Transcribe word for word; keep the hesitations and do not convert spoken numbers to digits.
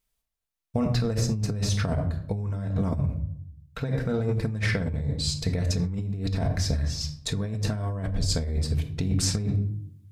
Want to listen to this track all night long? Click the link in the show notes to get immediate access to eight hour episodes of Deep Sleep